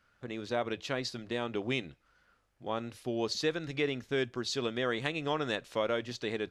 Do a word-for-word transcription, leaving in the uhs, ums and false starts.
and he was able to chase them down to win. One, four, seventh, getting third, Priscilla Mary, hanging on in that photo just ahead of